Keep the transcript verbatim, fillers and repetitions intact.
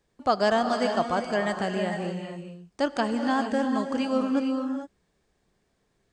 पगारामध्ये कपात करण्यात आली आहे, तर काहींना तर नोकरीवरून